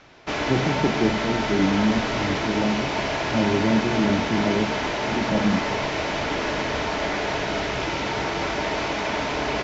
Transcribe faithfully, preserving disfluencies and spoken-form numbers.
Estas propuestas de líneas canceladas a lo largo del lanceolado de Carnot.